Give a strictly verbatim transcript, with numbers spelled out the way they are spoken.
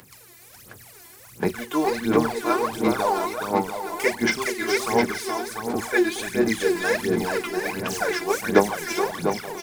Mais plutôt de l'enfant qui est dans quelque chose qui ressemble au fait de se faire des animaux, de retrouver sa joie dans